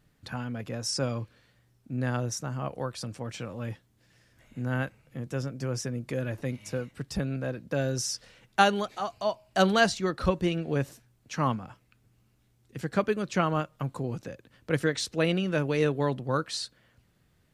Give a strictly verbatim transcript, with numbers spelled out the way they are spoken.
time, I guess. So, no, that's not how it works, unfortunately. Not it doesn't do us any good, I think, to pretend that it does, unless you're coping with trauma. If you're coping with trauma, I'm cool with it. But if you're explaining the way the world works,